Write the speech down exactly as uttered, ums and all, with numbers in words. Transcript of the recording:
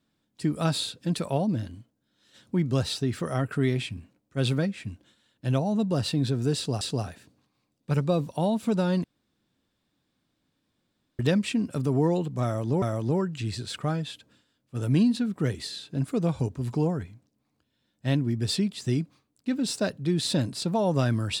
to us and to all men. We bless thee for our creation, preservation, and all the blessings of this life, but above all for thine redemption of the world by our Lord, our Lord Jesus Christ, for the means of grace and for the hope of glory. And we beseech thee, give us that due sense of all thy mercy,